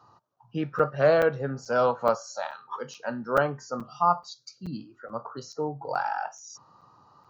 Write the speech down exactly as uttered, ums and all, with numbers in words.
He prepared himself a sandwich and drank some hot tea from a crystal glass.